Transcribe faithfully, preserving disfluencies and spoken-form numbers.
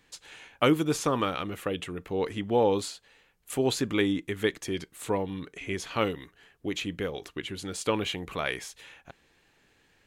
Over the summer, I'm afraid to report, he was forcibly evicted from his home, which he built, which was an astonishing place.